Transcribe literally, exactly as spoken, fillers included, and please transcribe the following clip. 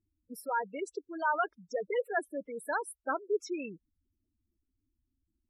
स्वादिष्ट पुलावक जटिल प्रस्तुति सँ स्तब्ध छी।